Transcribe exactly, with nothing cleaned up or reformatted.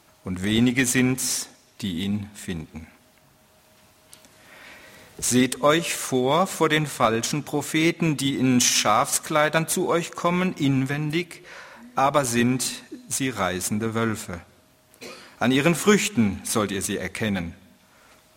und wenige sind's, die ihn finden. Seht euch vor vor den falschen Propheten, die in Schafskleidern zu euch kommen, inwendig, aber sind sie reißende Wölfe. An ihren Früchten sollt ihr sie erkennen.